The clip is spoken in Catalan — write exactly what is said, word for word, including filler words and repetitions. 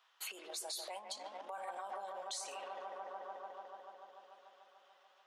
Files despengen, bona nova anuncia.